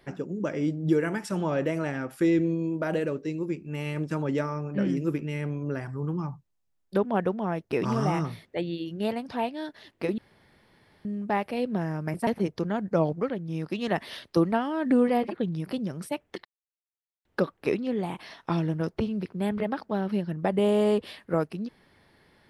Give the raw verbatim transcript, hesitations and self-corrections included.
chuẩn bị vừa ra mắt xong rồi đang là phim ba D đầu tiên của Việt Nam, xong rồi do đạo ừ. diễn của Việt Nam làm luôn đúng không? Đúng rồi, đúng rồi, kiểu như là À, tại vì nghe loáng thoáng á, kiểu như ba cái mà mạng xã hội thì tụi nó đồn rất là nhiều, kiểu như là tụi nó đưa ra rất là nhiều cái nhận xét tích cực, kiểu như là ờ, lần đầu tiên Việt Nam ra mắt uh, phim hoạt hình ba D, rồi kiểu như